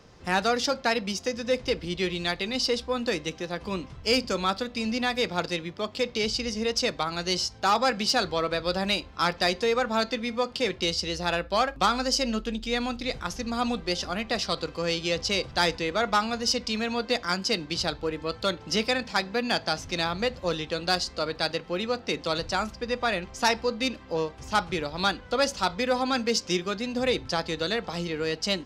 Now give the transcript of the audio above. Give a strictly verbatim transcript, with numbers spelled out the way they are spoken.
হ্যাঁ দর্শক, তারই বিস্তারিত দেখতে ভিডিওটি না টেনে শেষ পর্যন্তই দেখতে থাকুন। এই তো মাত্র তিন দিন আগে ভারতের বিপক্ষে টেস্ট সিরিজ হেরেছে বাংলাদেশ, তা আবার বিশাল বড় ব্যবধানে। আর তাই তো এবার ভারতের বিপক্ষে টেস্ট সিরিজ হারার পর বাংলাদেশের নতুন ক্রীড়ামন্ত্রী আসিফ মাহমুদ বেশ অনেকটা সতর্ক হয়ে গিয়েছে। তাই তো এবার বাংলাদেশের টিমের মধ্যে আনছেন বিশাল পরিবর্তন, যেখানে থাকবেন না তাসকিন আহমেদ ও লিটন দাস, তবে তাদের পরিবর্তে দলে চান্স পেতে পারেন সাইফুদ্দিন ও সাব্বির রহমান। তবে সাব্বির রহমান বেশ দীর্ঘদিন ধরেই জাতীয় দলের বাইরে রয়েছেন,